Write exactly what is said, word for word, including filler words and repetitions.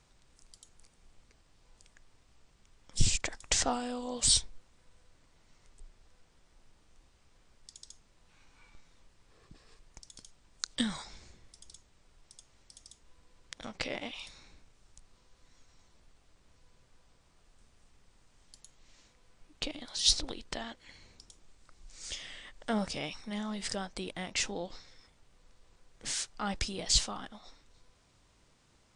Struct files. Oh. Okay. Okay, let's just delete that. Okay, now we've got the actual I P S file.